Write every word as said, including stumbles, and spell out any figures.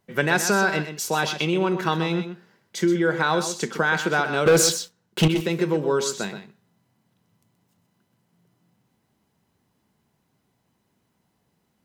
Vanessa and slash anyone coming to your house to crash without notice, can you think of a worse thing?